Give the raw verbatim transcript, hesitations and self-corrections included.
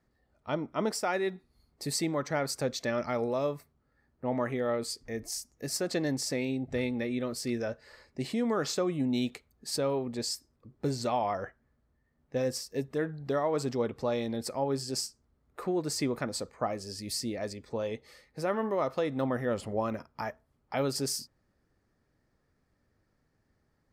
I'm I'm excited to see more Travis touchdown. I love No More Heroes. It's it's such an insane thing that you don't see. The the humor is so unique, so just bizarre that it's it, they're they're always a joy to play, and it's always just cool to see what kind of surprises you see as you play. Because I remember when I played No More Heroes one, I I was just